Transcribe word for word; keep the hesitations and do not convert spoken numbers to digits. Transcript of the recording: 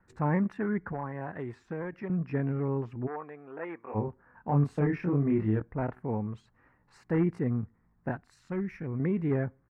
It's time to require a Surgeon General's warning label on social media platforms stating that social media